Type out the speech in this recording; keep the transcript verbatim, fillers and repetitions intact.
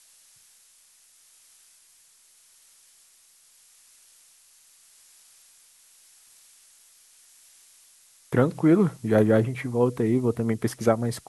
Tranquilo, já já a gente volta aí, vou também pesquisar mais